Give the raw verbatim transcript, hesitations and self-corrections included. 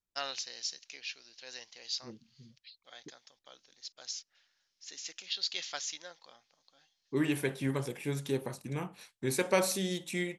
Ah, c'est quelque chose de très intéressant. Ouais, quand on parle de l'espace, c'est c'est quelque chose qui est fascinant, quoi. Donc, ouais. Oui, effectivement, c'est quelque chose qui est fascinant. Je ne sais pas si tu